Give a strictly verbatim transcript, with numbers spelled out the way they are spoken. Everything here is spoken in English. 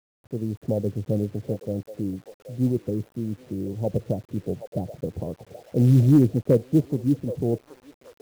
for these small business owners and corporations to do what they see to help attract people back to their park. And use you, as you said, distribution tools